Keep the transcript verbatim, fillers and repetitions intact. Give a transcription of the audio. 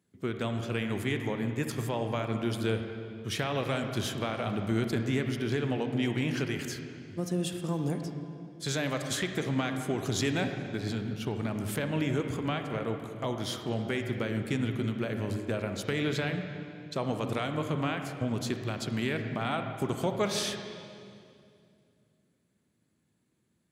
Dan gerenoveerd worden. In dit geval waren dus de sociale ruimtes waren aan de beurt en die hebben ze dus helemaal opnieuw ingericht. Wat hebben ze veranderd? Ze zijn wat geschikter gemaakt voor gezinnen. Er is een zogenaamde family hub gemaakt, waar ook ouders gewoon beter bij hun kinderen kunnen blijven als die daar aan het spelen zijn. Het is allemaal wat ruimer gemaakt, honderd zitplaatsen meer. Maar voor de gokkers